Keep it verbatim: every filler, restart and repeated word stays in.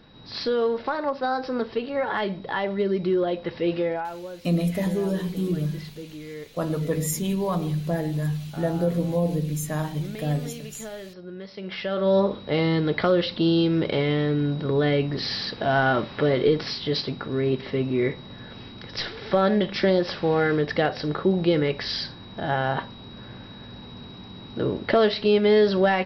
So, final thoughts on the figure. I, I really do like the figure. I was en estas dudas vivo cuando percibo a mi espalda blando rumor de pisadas descalzas. Mainly because of the missing shuttle and the color scheme and the legs, uh, but it's just a great figure. It's fun to transform. It's got some cool gimmicks. Uh, the color scheme is wacky.